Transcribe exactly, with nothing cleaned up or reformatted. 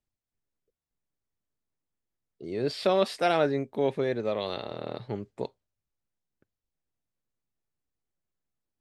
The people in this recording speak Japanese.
優勝したら人口増えるだろうな。ほんと。